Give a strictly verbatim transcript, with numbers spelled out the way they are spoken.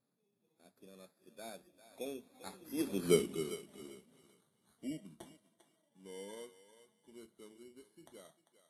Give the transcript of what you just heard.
aqui na nossa cidade, com ativos públicos, nós começamos a investigar.